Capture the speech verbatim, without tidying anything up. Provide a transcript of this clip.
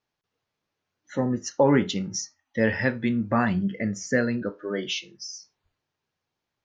From its origins, there have been buying and selling operations.